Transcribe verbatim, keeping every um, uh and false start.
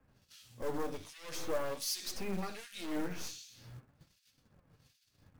over the course of sixteen hundred years,